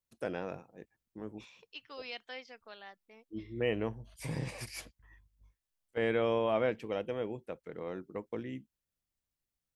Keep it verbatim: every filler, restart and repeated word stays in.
gusta nada. eh, No me gusta. Y cubierto de chocolate. Menos. Pero, a ver, el chocolate me gusta, pero el brócoli